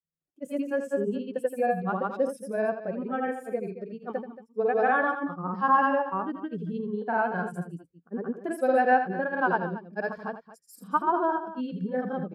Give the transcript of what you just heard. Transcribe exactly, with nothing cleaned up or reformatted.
संगीतस्य द्वादशस्वर परिमाणस्य विपरीतं स्वराणाम् आधार आवृत्तिः नीता नास्ति। अन्तस्वर अन्तरालम् अर्थात् स्वभावः अपि भिन्नः भवेत्।